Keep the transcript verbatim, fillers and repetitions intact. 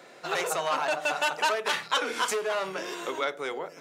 Thanks a lot. But did um? I play a what?